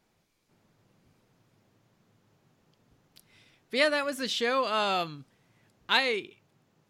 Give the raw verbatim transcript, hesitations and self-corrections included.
But yeah, that was the show. Um, I